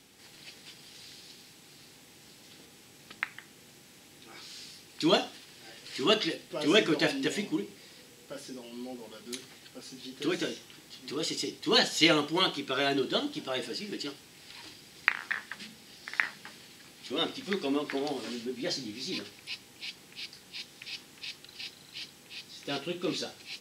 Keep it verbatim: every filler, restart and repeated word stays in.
Tu vois, tu vois que, tu vois que t'as fait couler. Passer énormément dans la deux, passer de vitesse. Tu vois, tu vois, c'est, tu vois, c'est un point qui paraît anodin, qui paraît facile, mais tiens. Tu vois un petit peu comment, comment le billard c'est difficile. C'était un truc comme ça.